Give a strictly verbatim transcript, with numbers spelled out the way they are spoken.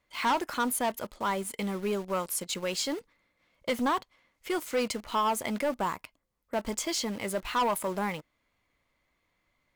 how the concept applies in a real-world situation? If not, feel free to pause and go back. Repetition is a powerful learning.